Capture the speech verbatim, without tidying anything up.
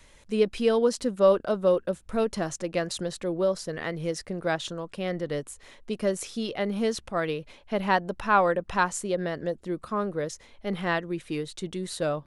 The appeal was to vote a vote of protest against Mister Wilson and his congressional candidates because he and his party had had the power to pass the amendment through Congress and had refused to do so.